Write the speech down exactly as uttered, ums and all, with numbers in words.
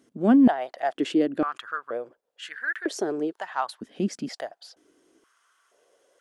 One night, after she had gone to her room, she heard her son leave the house with hasty steps.